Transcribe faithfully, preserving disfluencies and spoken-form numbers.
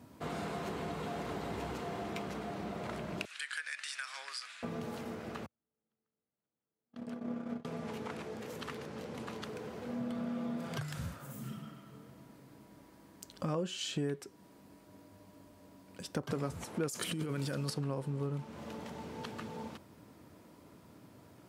Wir können endlich nach Hause. Oh shit. Ich glaube, da wäre es klüger, wenn ich andersrum laufen würde.